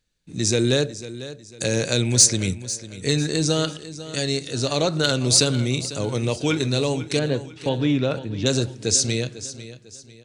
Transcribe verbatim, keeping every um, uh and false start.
لزلات المسلمين. إذا يعني إذا أردنا أن نسمي أو أن نقول إن لهم كانت فضيلة إن جازت التسمية